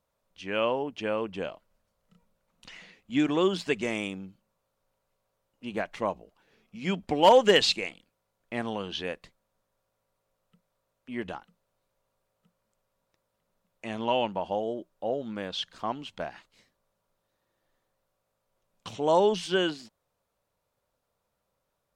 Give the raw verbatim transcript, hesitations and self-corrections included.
Joe, Joe, Joe. You lose the game, you got trouble. You blow this game and lose it, you're done. And lo and behold, Ole Miss comes back, closes